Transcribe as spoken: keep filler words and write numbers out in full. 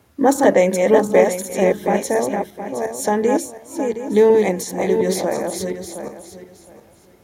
Most gardens grow best in fertile, sandy, loam and alluvial soils.